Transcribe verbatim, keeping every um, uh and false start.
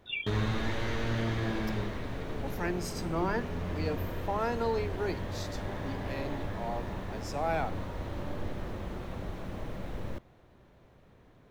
Well friends, tonight we have finally reached the end of Isaiah.